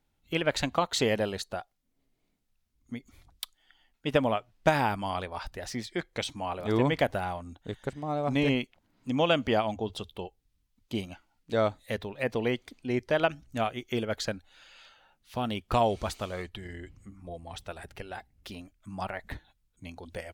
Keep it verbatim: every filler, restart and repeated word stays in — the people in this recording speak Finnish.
Ilveksen kaksi edellistä, mi, miten mulla päämaalivahtia, siis ykkösmaalivahti, Juu. mikä tää on? Ykkösmaalivahti. Niin, niin molempia on kutsuttu King etu, etuliitteellä, ja Ilveksen fanikaupasta löytyy muun muassa tällä hetkellä King Marek, niin kuin T